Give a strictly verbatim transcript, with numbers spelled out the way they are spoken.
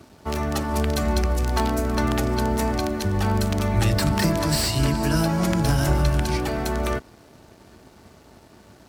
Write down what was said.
Mais tout est possible à mon âge.